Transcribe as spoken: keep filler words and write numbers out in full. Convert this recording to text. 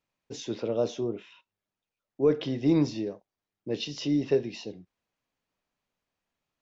Ssutreɣ asuref. Wagi d inzi, mačči d tiyita deg-sen.